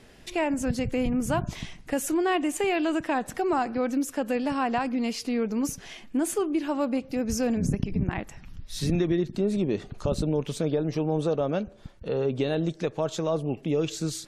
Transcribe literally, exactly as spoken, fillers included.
Hoş geldiniz öncelikle yayınımıza. Kasım'ı neredeyse yarıladık artık ama gördüğümüz kadarıyla hala güneşli yurdumuz. Nasıl bir hava bekliyor bizi önümüzdeki günlerde? Sizin de belirttiğiniz gibi Kasım'ın ortasına gelmiş olmamıza rağmen e, genellikle parçalı az bulutlu, yağışsız